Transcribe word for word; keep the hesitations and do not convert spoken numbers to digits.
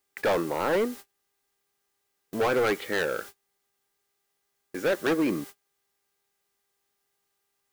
Don't mind? Why do I care? Is that really...